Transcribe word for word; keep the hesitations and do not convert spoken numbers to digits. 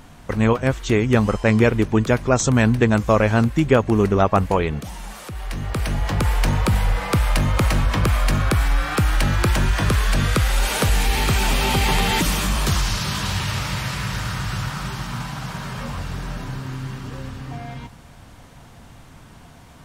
Borneo F C yang bertengger di puncak klasemen dengan torehan tiga puluh delapan poin.